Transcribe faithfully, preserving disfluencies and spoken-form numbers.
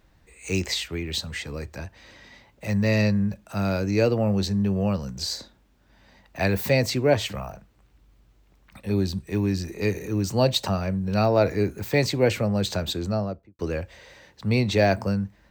eighth Street or some shit like that. And then uh, the other one was in New Orleans at a fancy restaurant. It was it was it, it was lunchtime. Not a lot. Of, a fancy restaurant lunchtime, so there's not a lot of people there. It's me and Jacqueline,